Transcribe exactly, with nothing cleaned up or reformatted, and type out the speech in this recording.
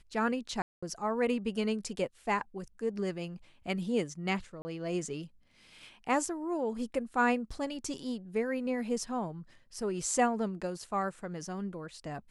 Johnny Chuck was already beginning to get fat with good living, and he is naturally lazy. As a rule, he can find plenty to eat very near his home, so he seldom goes far from his own doorstep.